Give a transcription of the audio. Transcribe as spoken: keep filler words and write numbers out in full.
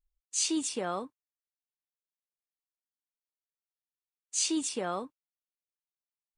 气球，气球，